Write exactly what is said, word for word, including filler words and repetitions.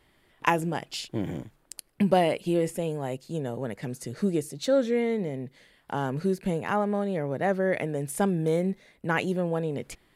as much. Mm-hmm. But he was saying, like, you know, when it comes to who gets the children and um, who's paying alimony or whatever, and then some men not even wanting to t-